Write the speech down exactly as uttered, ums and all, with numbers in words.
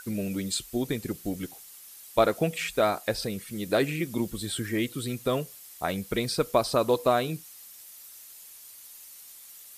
mundo em disputa entre o público. Para conquistar essa infinidade de grupos e sujeitos, então, a imprensa passa a adotar a